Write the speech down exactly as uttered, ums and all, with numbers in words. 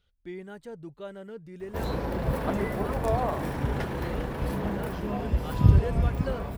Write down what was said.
पेनाच्या दुकानानं दिलेल्या आश्चर्यच वाटलं.